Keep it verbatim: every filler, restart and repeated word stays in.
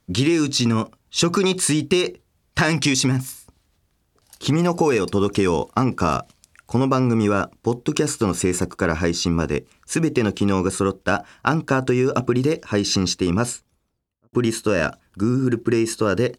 ギレ打ちの食について探求します。君の声を届けようアンカー。この番組はポッドキャストの制作から配信まで全ての機能が揃ったアンカーというアプリで配信しています。アプリストアや Google プレイストアで